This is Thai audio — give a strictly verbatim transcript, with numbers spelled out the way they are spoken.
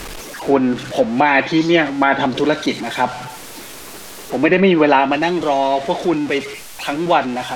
คุณผมมาที่เนี่ยมาทำธุรกิจนะครับผมไม่ได้ไม่มีเวลามานั่งรอพวกคุณไปทั้งวันนะครับ